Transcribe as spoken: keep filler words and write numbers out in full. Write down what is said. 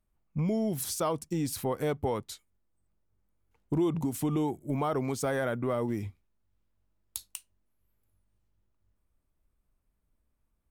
move southeast for airport. Road go follow Umaru Musa Yar'Adua way.